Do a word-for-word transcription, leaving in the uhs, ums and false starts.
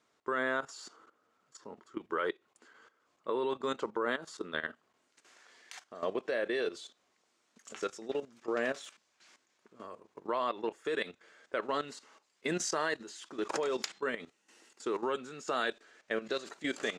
brass. It's a little too bright. A little glint of brass in there. Uh, what that is, is that's a little brass uh, rod, a little fitting that runs inside the, the coiled spring. So it runs inside and does a few things.